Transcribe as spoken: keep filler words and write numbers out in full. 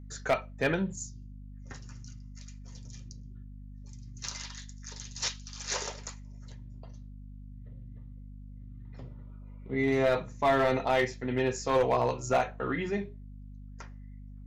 Scott Timmins. We have Fire on Ice for the Minnesota Wild of Zach Parise.